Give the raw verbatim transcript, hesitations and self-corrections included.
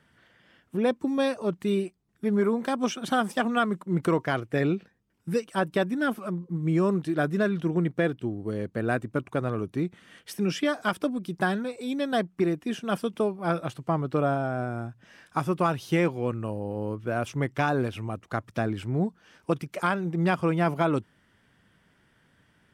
βλέπουμε ότι δημιουργούν κάπως σαν να φτιάχνουν ένα μικρό καρτέλ και αντί να μειώνουν, αντί να λειτουργούν υπέρ του πελάτη, υπέρ του καταναλωτή, στην ουσία αυτό που κοιτάνε είναι να υπηρετήσουν αυτό το, ας το πάμε τώρα, αυτό το αρχαίγωνο, ας πούμε, κάλεσμα του καπιταλισμού, ότι αν μια χρονιά βγάλω